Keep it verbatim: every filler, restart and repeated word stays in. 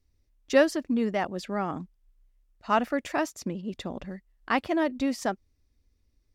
Joseph knew that was wrong. "Potiphar trusts me," he told her. "I cannot do something